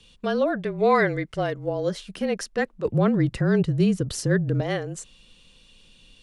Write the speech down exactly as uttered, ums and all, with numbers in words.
"My Lord de Warenne," replied Wallace, "you can expect but one return to these absurd demands."